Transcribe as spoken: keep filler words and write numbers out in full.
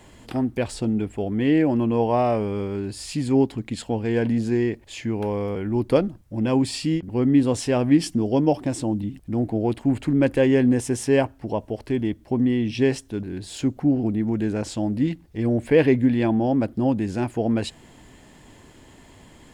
trente personnes de formées. On en aura euh, six autres qui seront réalisées sur euh, l'automne. On a aussi remis en service nos remorques incendie. Donc on retrouve tout le matériel nécessaire pour apporter les premiers gestes de secours au niveau des incendies et on fait régulièrement maintenant des informations.